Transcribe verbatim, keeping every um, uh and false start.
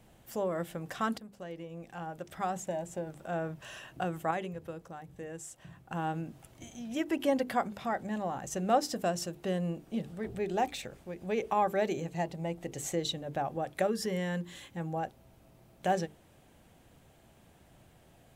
floor from contemplating uh, the process of, of, of writing a book like this, um, you begin to compartmentalize. And most of us have been, you know, we, we lecture. We, we already have had to make the decision about what goes in and what doesn't